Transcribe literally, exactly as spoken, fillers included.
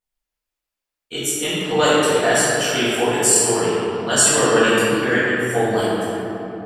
It's impolite to ask a tree for its story unless you are ready to hear it in full length.